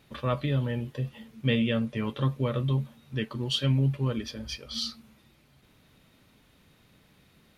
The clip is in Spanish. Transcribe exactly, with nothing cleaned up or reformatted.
rápidamente mediante otro acuerdo de cruce mutuo de licencias.